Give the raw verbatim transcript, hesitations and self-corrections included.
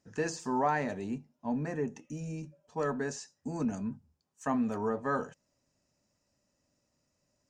This variety omitted E pluribus unum from the reverse.